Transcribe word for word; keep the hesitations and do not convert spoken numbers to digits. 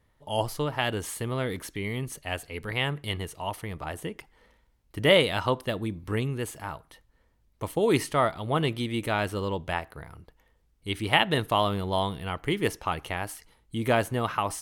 also had a similar experience as Abraham in his offering of Isaac? Today, I hope that we bring this out. Before we start, I want to give you guys a little background. If you have been following along in our previous podcast, you guys know how